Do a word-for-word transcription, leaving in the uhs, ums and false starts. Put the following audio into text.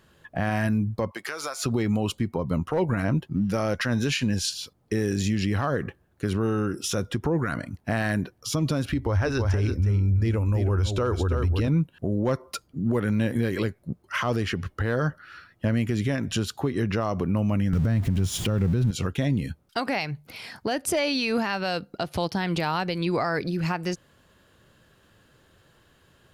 And but because that's the way most people have been programmed, the transition is is usually hard because we're set to programming. And sometimes people hesitate, hesitate and they don't know they where don't to start, where to, start, where to begin, what what like, like how they should prepare. I mean, because you can't just quit your job with no money in the bank and just start a business, or can you? Okay, let's say you have a, a full-time job and you are you have this